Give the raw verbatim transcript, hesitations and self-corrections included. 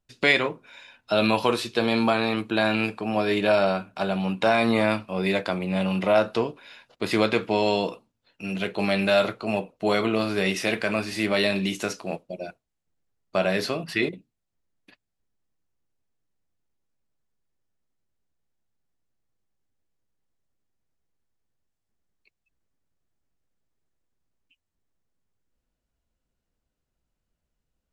pero a lo mejor sí también van en plan como de ir a, a la montaña o de ir a caminar un rato, pues igual te puedo recomendar como pueblos de ahí cerca, no sé si vayan listas como para, para eso, ¿sí?